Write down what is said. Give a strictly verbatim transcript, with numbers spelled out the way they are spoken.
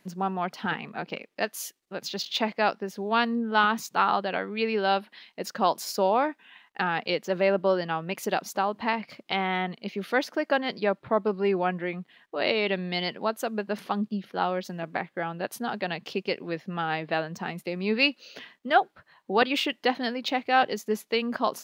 one more time. Okay, let's let's just check out this one last style that I really love. It's called Soar. Uh, it's available in our Mix It Up style pack, and if you first click on it, you're probably wondering, wait a minute, what's up with the funky flowers in the background? That's not gonna kick it with my Valentine's Day movie. Nope. What you should definitely check out is this thing called